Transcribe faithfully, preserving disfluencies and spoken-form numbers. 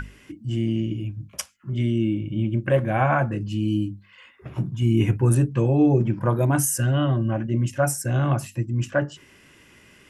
de, de, de empregada, de, de repositor, de programação, na área de administração, assistente administrativo.